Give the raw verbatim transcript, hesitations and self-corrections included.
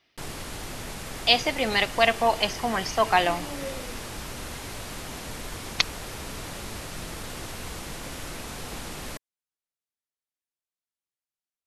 Ese primer cuerpo es como el zócalo.